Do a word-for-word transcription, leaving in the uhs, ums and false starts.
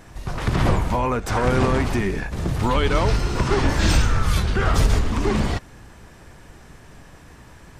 A volatile idea. Righto.